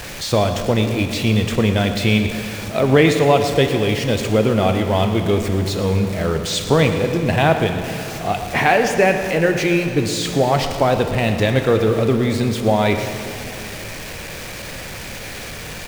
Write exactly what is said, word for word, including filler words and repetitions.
saw in twenty eighteen and twenty nineteen uh, raised a lot of speculation as to whether or not Iran would go through its own Arab Spring. That didn't happen. Uh, has that energy been squashed by the pandemic? Are there other reasons why